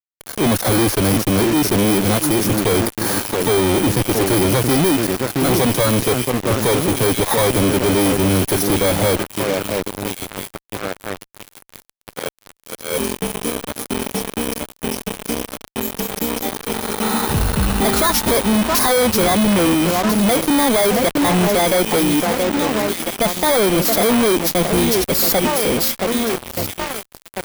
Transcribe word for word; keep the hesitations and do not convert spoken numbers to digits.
almost hallucinating. It is an absolute mistake for efficacy figures. That's unique, and sometimes the quality takers hide under the lead and just see their head. Just getting tired and moved, making my way to the plans that I breathe. The following is so roots of these senses.